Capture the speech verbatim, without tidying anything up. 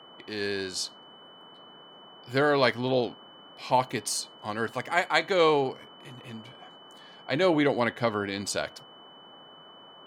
is there are like little pockets on Earth. Like I, I go and, and I know we don't want to cover an insect,